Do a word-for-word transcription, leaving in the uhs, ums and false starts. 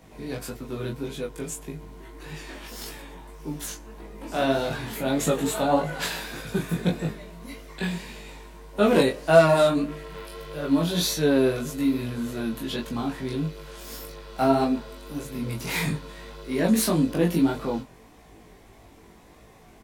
Jak sa to dobre držia prsty. Ups. Uh, Frank sa tu stal. Dobre, um, môžeš uh, zdvížať má chvíľu. Um, zdvímiť. Ja by som predtým, ako